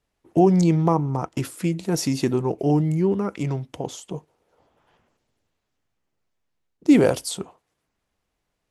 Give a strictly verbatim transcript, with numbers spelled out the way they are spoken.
Ogni mamma e figlia si siedono ognuna in un posto diverso.